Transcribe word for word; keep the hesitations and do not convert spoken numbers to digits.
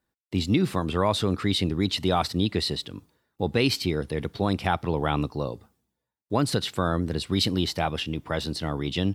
These new firms are also increasing the reach of the Austin ecosystem. While based here, they're deploying capital around the globe. One such firm that has recently established a new presence in our region